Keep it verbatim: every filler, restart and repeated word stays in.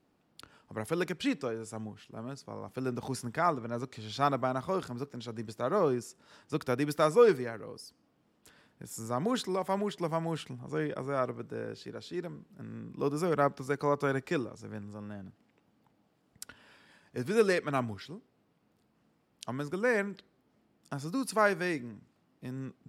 Aber viele Gepschito ist es am Muschel, weil viele in der Chusen Kalle, wenn er sagt, ich schaue bei einer Heuchem, sagt er nicht, die bist da raus, sagt er, die bist da so wie er raus. Es ist am Muschel, auf am Muschel, auf am Muschel. Also, also er arbeitet der Shira Shirem, und Lode so, er arbeitet der Kolatoire Kille, also wenn sie lernen. Jetzt wieder lebt man am Muschel, aber man ist gelernt, also du zwei Wegen, in